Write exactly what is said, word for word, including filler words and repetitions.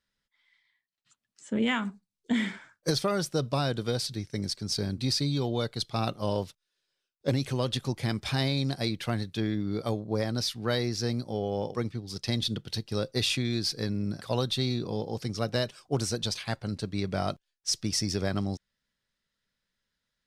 So, yeah. As far as the biodiversity thing is concerned, do you see your work as part of an ecological campaign? Are you trying to do awareness raising or bring people's attention to particular issues in ecology or, or things like that? Or does it just happen to be about species of animals?